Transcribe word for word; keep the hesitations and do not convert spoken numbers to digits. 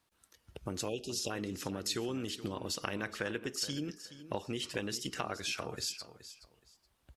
Man sollte seine Informationen nicht nur aus einer Quelle beziehen, auch nicht, wenn es die Tagesschau ist.